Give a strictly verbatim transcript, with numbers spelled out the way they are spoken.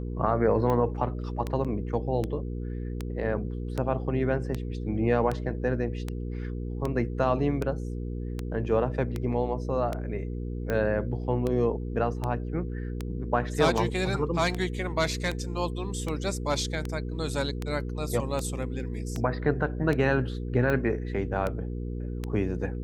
Abi o zaman o parkı kapatalım mı? Çok oldu. Ee, bu sefer konuyu ben seçmiştim. Dünya başkentleri demiştik. Bu konuda iddialıyım biraz. Hani coğrafya bilgim olmasa da hani e, bu konuyu biraz hakimim. Bir başlayalım. Sadece ülkelerin Anladım. hangi ülkenin başkentinin olduğunu mu soracağız? Başkent hakkında, özellikleri hakkında sorular sorabilir miyiz? Başkent hakkında genel genel bir şeydi abi. Quiz'de.